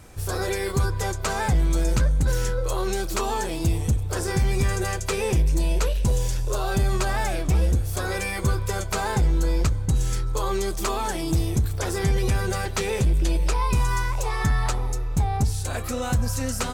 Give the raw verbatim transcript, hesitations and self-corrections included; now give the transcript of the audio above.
Фонари будто пальмы, помню твой ник. Позови меня на пикник, ловим вайбы. Фонари будто пальмы, помню твой ник. Позови меня на пикник. Шоколадный сезон.